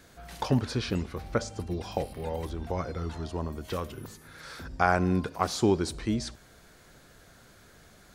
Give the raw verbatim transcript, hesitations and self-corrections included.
competition for Festival Hop, where I was invited over as one of the judges, and I saw this piece.